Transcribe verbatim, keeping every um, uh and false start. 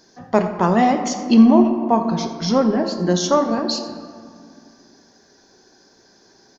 parpelets i molt poques zones de sorres